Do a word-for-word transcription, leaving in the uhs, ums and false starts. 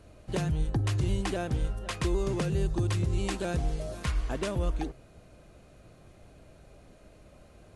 Jammy, ginger me, go wale go di nigga me. I don't walk it.